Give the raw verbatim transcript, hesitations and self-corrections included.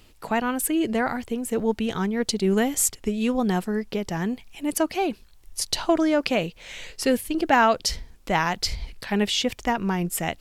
quite honestly, there are things that will be on your to-do list that you will never get done, and it's okay. It's totally okay. So think about that, kind of shift that mindset.